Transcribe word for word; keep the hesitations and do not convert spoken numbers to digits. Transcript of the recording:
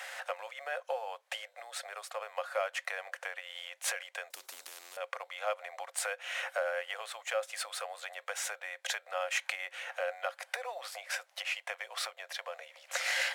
Mluvíme o týdnu s Miroslavem Macháčkem, který celý tento týden probíhá v Nymburce. Jeho součástí jsou samozřejmě besedy, přednášky. Na kterou z nich se těšíte vy osobně třeba nejvíc?